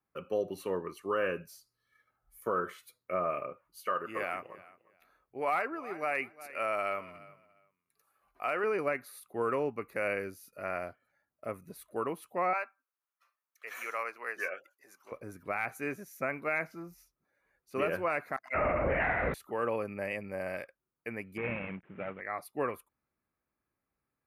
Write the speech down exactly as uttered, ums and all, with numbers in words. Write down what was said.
that Bulbasaur was Red's first uh, starter yeah. Pokemon. Yeah. Well, I really liked um, I really liked Squirtle because uh, of the Squirtle Squad. And he would always wear his, yeah. his his glasses, his sunglasses. So that's yeah. why I kind of Squirtle in the in the in the game because I was like, oh, Squirtle's.